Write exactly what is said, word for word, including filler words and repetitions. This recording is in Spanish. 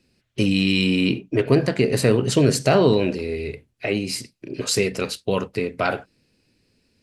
Y me cuenta que, o sea, es un estado donde hay, no sé, transporte, parques